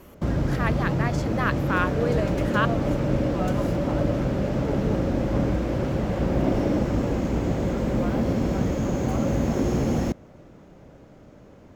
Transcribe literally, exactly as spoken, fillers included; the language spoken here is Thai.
ลูกค้าอยากได้ชั้นดาดฟ้าด้วยเลยนะคะ